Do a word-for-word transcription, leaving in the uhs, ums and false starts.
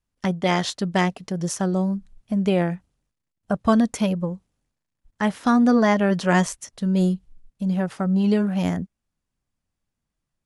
I dashed back into the salon, and there, upon a table, I found a letter addressed to me in her familiar hand.